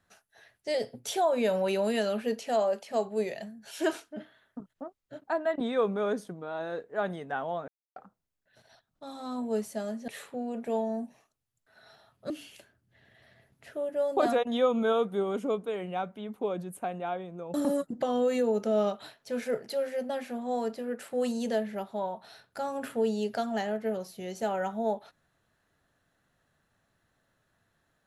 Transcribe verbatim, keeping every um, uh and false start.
这跳远我永远都是跳跳不远。啊，那你有没有什么让你难忘的？啊，我想想，初中，初中的或者你有没有比如说被人家逼迫去参加运动会？包有的，就是就是那时候就是初一的时候，刚初一刚来到这所学校，然后